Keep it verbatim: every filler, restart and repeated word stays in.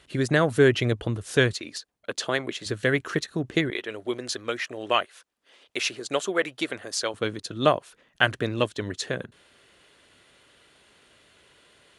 He was now verging upon the thirties, a time which is a very critical period in a woman's emotional life, if she has not already given herself over to love and been loved in return.